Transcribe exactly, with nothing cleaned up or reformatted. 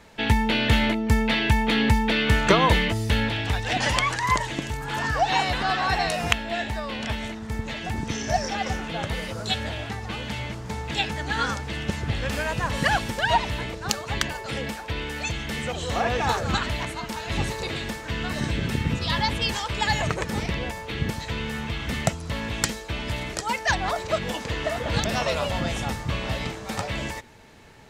Go! Get the ball! Sí, ahora sí, no, claro. Muerto, ¿no? Venga, venga, venga.